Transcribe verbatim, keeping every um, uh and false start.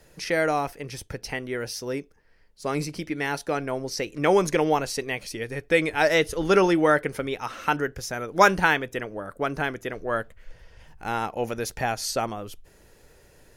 Share it off and just pretend you're asleep. As long as you keep your mask on, no one will say, no one's going to want to sit next to you. The thing, it's literally working for me one hundred percent of the One time it didn't work. One time it didn't work uh, over this past summer.